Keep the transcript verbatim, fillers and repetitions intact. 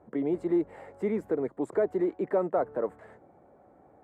примітелей, тиристорных пускателей и контакторов.